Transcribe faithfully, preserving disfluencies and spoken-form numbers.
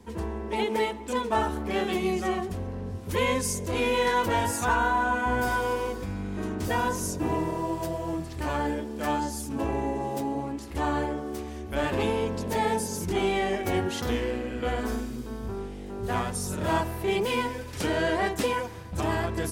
in Mittenbach gewesen. Wisst ihr weshalb? Das Mondkalb, das Mondkalb verriet es mir im Stillen. Das raffinierte Tier tat es